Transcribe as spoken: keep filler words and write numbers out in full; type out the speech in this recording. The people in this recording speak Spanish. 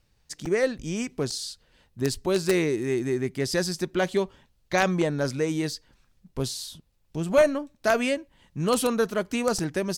Esquivel, y pues después de, de, de que se hace este plagio, cambian las leyes, pues, pues bueno, está bien, no son retroactivas, el tema es